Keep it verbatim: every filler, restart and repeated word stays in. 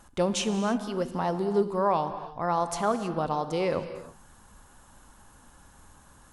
Don't you monkey with my Lulu girl, or I'll tell you what I'll do.